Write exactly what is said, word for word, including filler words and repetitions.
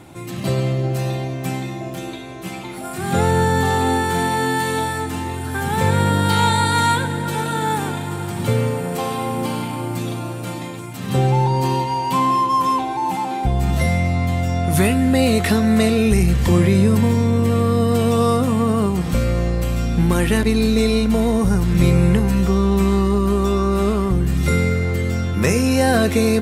വെൺമേഘം മെല്ലെ പൊഴിയുമോ മഴവില്ലിൽ മോഹം മിന്നുമ്പോൾ മെയ്യാകെ